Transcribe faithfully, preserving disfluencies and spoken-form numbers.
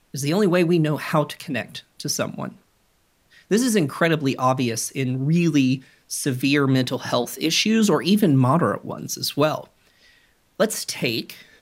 is the only way we know how to connect to someone. This is incredibly obvious in really severe mental health issues or even moderate ones as well. Let's take